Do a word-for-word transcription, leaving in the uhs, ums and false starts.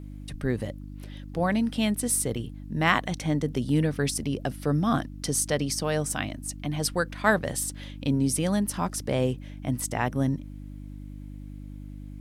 to prove it. Born in Kansas City, Matt attended the University of Vermont to study soil science and has worked harvests in New Zealand's Hawke's Bay and Staglan